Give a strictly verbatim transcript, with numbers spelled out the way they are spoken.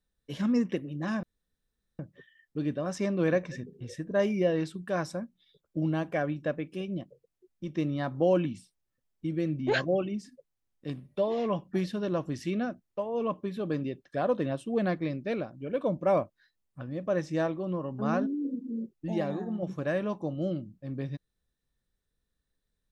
Déjame determinar. Lo que estaba haciendo era que se, él se traía de su casa una cabita pequeña y tenía bolis y vendía bolis en todos los pisos de la oficina, todos los pisos vendía. Claro, tenía su buena clientela. Yo le compraba. A mí me parecía algo normal Mm, y algo como ya. fuera de lo común, en vez de